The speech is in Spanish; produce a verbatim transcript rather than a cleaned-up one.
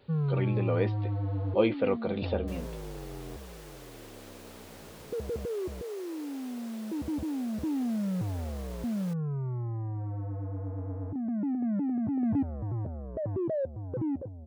Carril del Oeste, hoy Ferrocarril Sarmiento.